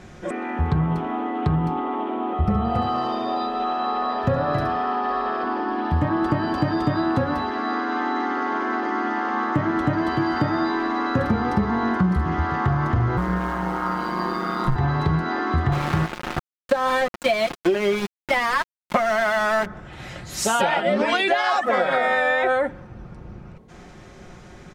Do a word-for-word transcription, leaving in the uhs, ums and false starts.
Suddenly dapper. Suddenly dapper.